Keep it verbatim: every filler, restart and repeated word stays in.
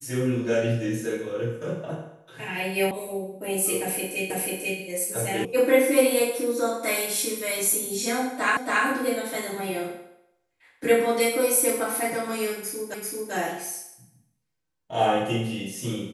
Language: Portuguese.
Ser uns lugares desses agora. Ai, eu conheci cafeteria, sinceramente. Café. Eu preferia que os hotéis tivessem jantar do que café da manhã. Pra eu poder conhecer o café da manhã dos lugares. Ah, entendi, sim.